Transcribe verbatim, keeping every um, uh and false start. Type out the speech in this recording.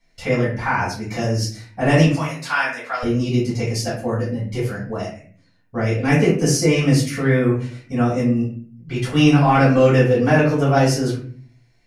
tailored paths, because at any point in time, they probably needed to take a step forward in a different way, right? And I think the same is true, you know, in between automotive and medical devices.